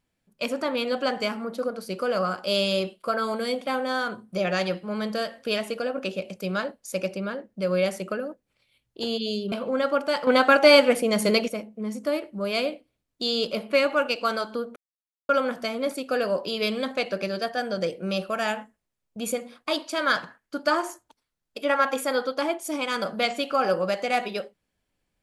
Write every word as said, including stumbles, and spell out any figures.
Eso también lo planteas mucho con tu psicólogo. Eh, cuando uno entra a una... De verdad, yo un momento fui a la psicóloga porque dije, estoy mal, sé que estoy mal, debo ir al psicólogo. Y es una, porta- una parte de resignación de que dices, necesito ir, voy a ir. Y es feo porque cuando tú por lo menos estás en el psicólogo y ven un aspecto que tú estás tratando de mejorar, dicen, ay, chama, tú estás dramatizando, tú estás exagerando, ve al psicólogo, ve a terapia. Y yo,